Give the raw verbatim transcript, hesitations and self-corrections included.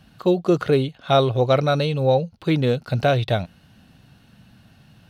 खौ गोख्रै हाल हगारनानै नआव फैनो खोन्थाहैथां।